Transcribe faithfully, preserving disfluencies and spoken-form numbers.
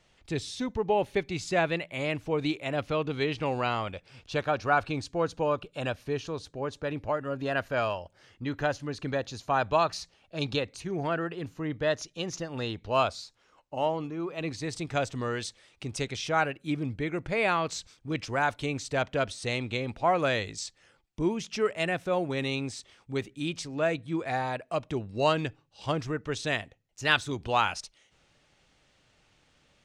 to Super Bowl fifty-seven and for the N F L divisional round. Check out DraftKings Sportsbook, an official sports betting partner of the N F L. New customers can bet just five bucks and get two hundred in free bets instantly. Plus, all new and existing customers can take a shot at even bigger payouts with DraftKings stepped-up same-game parlays. Boost your N F L winnings with each leg you add up to one hundred percent. It's an absolute blast.